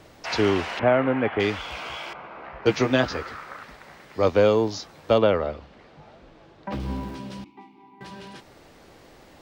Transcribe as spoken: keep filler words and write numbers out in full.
to Karen and Nikki, the dramatic Ravel's Bolero.